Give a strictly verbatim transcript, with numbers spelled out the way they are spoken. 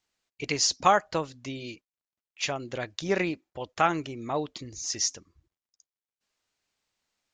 It is part of the Chandragiri-Pottangi mountain system.